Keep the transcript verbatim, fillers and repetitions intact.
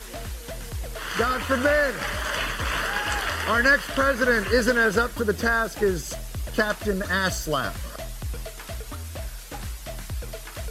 God forbid our next president isn't as up to the task as Captain Ass Slap.